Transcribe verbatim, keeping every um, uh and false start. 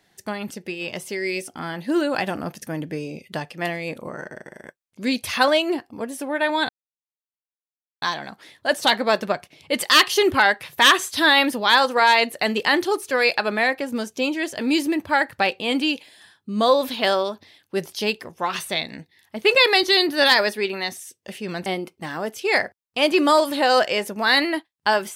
It's going to be a series on Hulu. I don't know if it's going to be a documentary or retelling. What is the word I want? I don't know. Let's talk about the book. It's Action Park, Fast Times, Wild Rides, and the Untold Story of America's Most Dangerous Amusement Park by Andy Mulvihill with Jake Rawson. I think I mentioned that I was reading this a few months, and now it's here. Andy Mulvihill is one of